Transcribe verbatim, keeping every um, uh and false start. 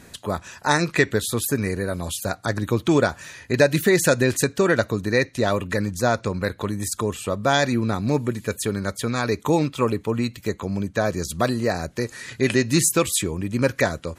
anche per sostenere la nostra agricoltura. Ed a difesa del settore la Coldiretti ha organizzato mercoledì scorso a Bari una mobilitazione nazionale contro le politiche comunitarie sbagliate e le distorsioni di mercato.